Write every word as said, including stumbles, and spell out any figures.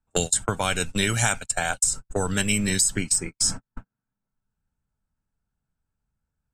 provided new habitats for many new species.